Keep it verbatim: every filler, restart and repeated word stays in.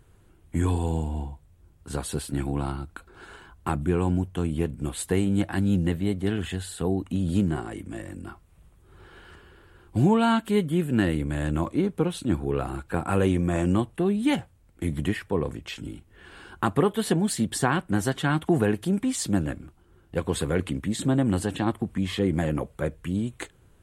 Jo, zase Sněhulák. A bylo mu to jedno, stejně ani nevěděl, že jsou i jiná jména. Hulák je divné jméno i pro Sněhuláka, ale jméno to je, i když poloviční. A proto se musí psát na začátku velkým písmenem. Jako se velkým písmenem na začátku píše jméno Pepík